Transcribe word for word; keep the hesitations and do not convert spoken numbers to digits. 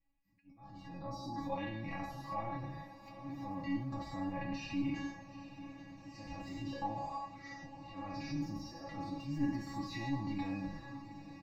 Das ist vor allem die erste Frage von dem, was dann entsteht, ist ja tatsächlich auch möglicherweise schützenswert. Also diese Diskussion, die dann